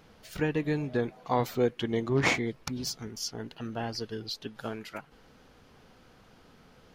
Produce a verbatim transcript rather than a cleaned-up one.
Fredegund then offered to negotiate peace and sent ambassadors to Gondra.